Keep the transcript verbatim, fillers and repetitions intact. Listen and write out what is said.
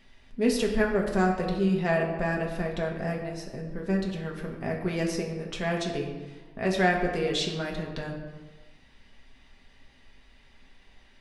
Mister Pembroke thought that he had a bad effect on Agnes, and prevented her from acquiescing in the tragedy as rapidly as she might have done.